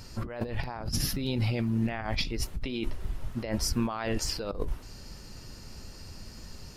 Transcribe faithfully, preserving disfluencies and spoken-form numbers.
Rather have seen him gnash his teeth than smile so.